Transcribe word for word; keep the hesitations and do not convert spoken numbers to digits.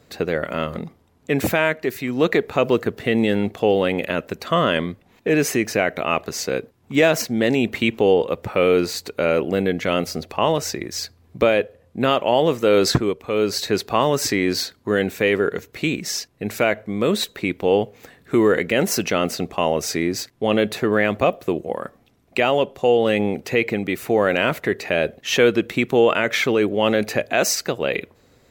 to their own. In fact, if you look at public opinion polling at the time, it is the exact opposite. Yes, many people opposed uh, Lyndon Johnson's policies, but not all of those who opposed his policies were in favor of peace. In fact, most people who were against the Johnson policies wanted to ramp up the war. Gallup polling taken before and after Tet showed that people actually wanted to escalate